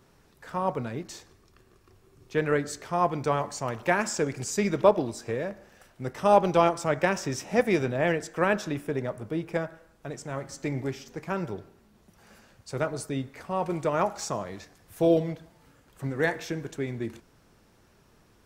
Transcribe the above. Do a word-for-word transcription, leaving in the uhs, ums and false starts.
carbonate generates carbon dioxide gas, so we can see the bubbles here, and the carbon dioxide gas is heavier than air, and it's gradually filling up the beaker, and it's now extinguished the candle. So that was the carbon dioxide formed from the reaction between the